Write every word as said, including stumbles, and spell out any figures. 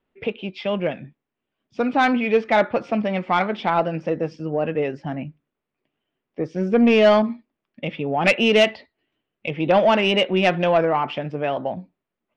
picky children. Sometimes you just got to put something in front of a child and say, this is what it is, honey. This is the meal. If you want to eat it, if you don't want to eat it, we have no other options available.